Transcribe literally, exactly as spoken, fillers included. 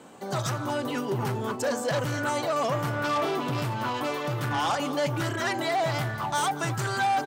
طعمنيو تزرنا يوم عينك رني عبد الله